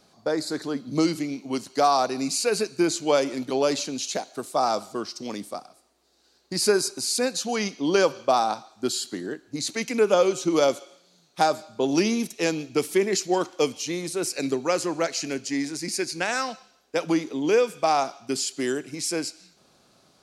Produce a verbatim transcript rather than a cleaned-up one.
basically moving with God. And he says it this way in Galatians chapter five, verse twenty-five. He says, since we live by the Spirit, he's speaking to those who have, have believed in the finished work of Jesus and the resurrection of Jesus. He says, now that we live by the Spirit, he says,